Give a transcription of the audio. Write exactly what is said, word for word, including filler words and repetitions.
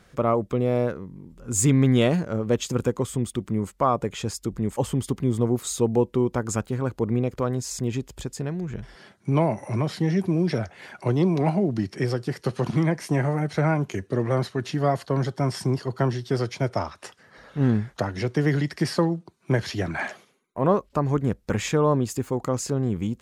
Vypadá úplně zimně, ve čtvrtek osm stupňů, v pátek šest stupňů, v osm stupňů znovu v sobotu, tak za těchto podmínek to ani sněžit přeci nemůže. No, ono sněžit může. Oni mohou být i za těchto podmínek sněhové přehánky. Problém spočívá v tom, že ten sníh okamžitě začne tát. Hmm. Takže ty vyhlídky jsou nepříjemné. Ono tam hodně pršelo, místy foukal silný vítr,